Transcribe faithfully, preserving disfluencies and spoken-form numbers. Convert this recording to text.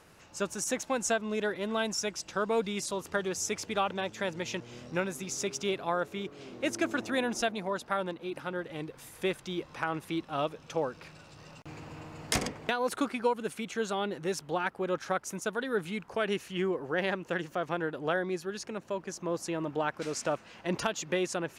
So it's a six point seven liter inline six turbo diesel. It's paired to a six-speed automatic transmission known as the sixty-eight R F E. It's good for three hundred seventy horsepower and then eight hundred fifty pound-feet of torque. Now let's quickly go over the features on this Black Widow truck. Since I've already reviewed quite a few Ram thirty-five hundred Laramies, we're just going to focus mostly on the Black Widow stuff and touch base on a few